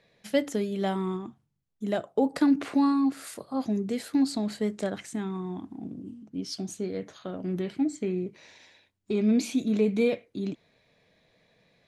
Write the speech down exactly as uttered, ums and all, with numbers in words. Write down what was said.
En fait, il a un- il a aucun point fort en défense en fait, alors que c'est un, il est censé être en défense et, et même s'il aidait, il